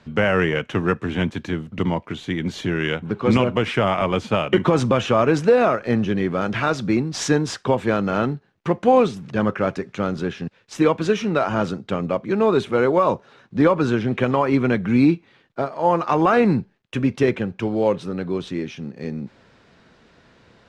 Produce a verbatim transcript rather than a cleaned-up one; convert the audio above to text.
barrier to representative democracy in Syria, because not Bashar al-Assad? Because Bashar is there in Geneva and has been since Kofi Annan proposed democratic transition. It's the opposition that hasn't turned up. You know this very well. The opposition cannot even agree uh, on a line to be taken towards the negotiation in